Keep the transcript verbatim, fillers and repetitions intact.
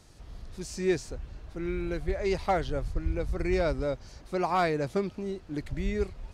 في السياسه، في في اي حاجه، في في الرياضه، في العائله، فهمتني؟ الكبير